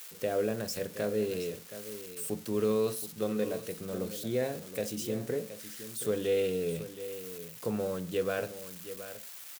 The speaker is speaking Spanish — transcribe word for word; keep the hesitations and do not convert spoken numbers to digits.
te hablan acerca de futuros donde la tecnología casi siempre suele como llevar